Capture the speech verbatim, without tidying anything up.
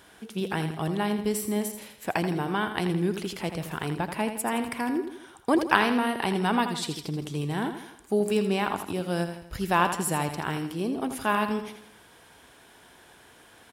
wie ein Online-Business für eine Mama eine Möglichkeit der Vereinbarkeit sein kann und einmal eine Mama-Geschichte mit Lena, wo wir mehr auf ihre private Seite eingehen und fragen,